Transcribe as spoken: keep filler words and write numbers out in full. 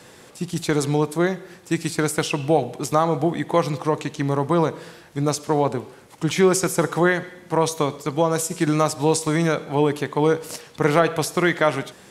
Тільки через молитви, тільки через те, що Бог з нами був, і кожен крок, який ми робили, Він нас проводив. Включилися церкви, просто це було настільки для нас благословення велике, коли приїжджають пастори і кажуть,